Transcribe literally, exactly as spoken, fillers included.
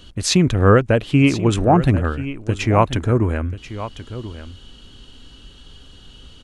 It seemed to her that he was wanting her, that she ought to go to him.